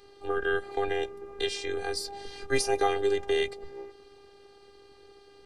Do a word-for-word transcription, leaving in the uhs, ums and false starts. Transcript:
Murder Hornet issue has recently gotten really big.